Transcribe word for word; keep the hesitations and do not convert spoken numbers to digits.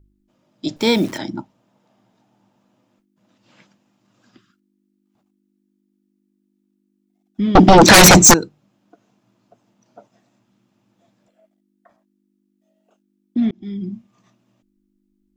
いて、みたいな。うん、うん、大切。うん、うん。